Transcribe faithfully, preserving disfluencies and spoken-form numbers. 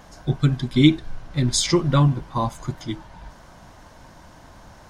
opened the gate, and strode down the path quickly.